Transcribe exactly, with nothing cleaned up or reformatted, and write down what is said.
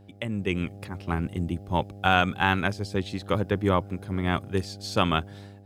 ending Catalan indie pop. Um, and as I said, she's got her debut album coming out this summer.